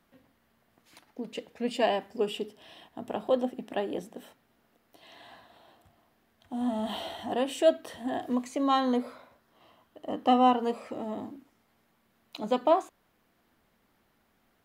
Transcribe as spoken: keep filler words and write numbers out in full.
включая площадь проходов и проездов. Расчет максимальных товарных запасов